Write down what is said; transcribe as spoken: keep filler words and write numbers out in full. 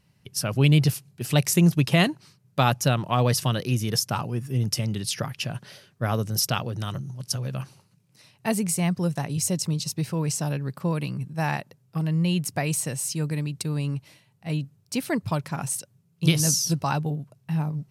So if we need to f- flex things, we can. But um, I always find it easier to start with an intended structure rather than start with none whatsoever. As example of that, you said to me just before we started recording that on a needs basis, you're going to be doing a different podcast in yes. the, the Bible uh,